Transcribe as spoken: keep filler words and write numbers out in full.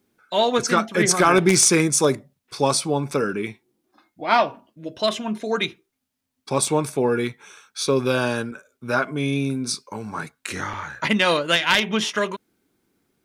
All within three hundred. It's got to be Saints like plus one thirty. Wow. Well, plus one forty. Plus one forty. So then that means, oh my God. I know. Like I was struggling.